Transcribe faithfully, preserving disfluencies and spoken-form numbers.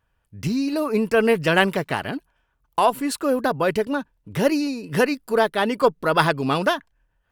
ढिलो इन्टरनेट जडानका कारण अफिसको एउटा बैठकमा घरिघरि कुराकानीको प्रवाह गुमाउँदा